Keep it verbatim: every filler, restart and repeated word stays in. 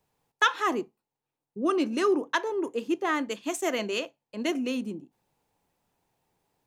tamharit woni lewru adandu e hitaande hesere nde e nder leydi ndi.